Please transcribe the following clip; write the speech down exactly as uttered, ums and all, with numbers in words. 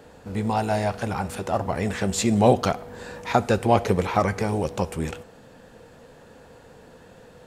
بما لا يقل عن فد أربعين خمسين موقع حتى تواكب الحركة والتطوير.